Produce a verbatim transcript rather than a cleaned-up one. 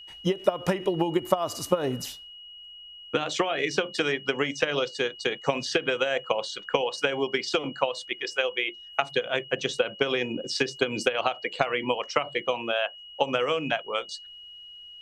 yet the people will get faster speeds. That's right. It's up to the, the retailers to, to consider their costs. Of course, there will be some costs because they'll be have to adjust their billing systems. They'll have to carry more traffic on their on their own networks.